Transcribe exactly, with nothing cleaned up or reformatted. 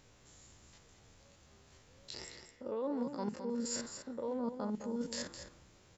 рома компот рома компот